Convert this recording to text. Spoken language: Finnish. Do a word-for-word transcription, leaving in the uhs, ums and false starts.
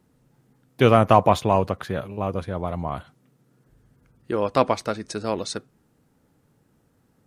Jotain tapaslautasia lautasia varmaan. Joo, tapasta sitten se olla se